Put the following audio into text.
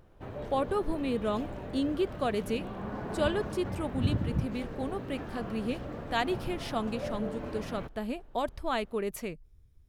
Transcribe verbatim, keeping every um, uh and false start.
পটভূমির রং ইঙ্গিত করে যে চলচ্চিত্রগুলি পৃথিবীর কোনও প্রেক্ষাগৃহে তারিখের সঙ্গে সংযুক্ত সপ্তাহে অর্থ আয় করেছে।